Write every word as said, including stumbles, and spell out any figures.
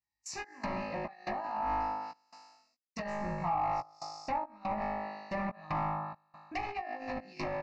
Certainly, if I left, just because. Don't know, don't know. Maybe I wouldn't either.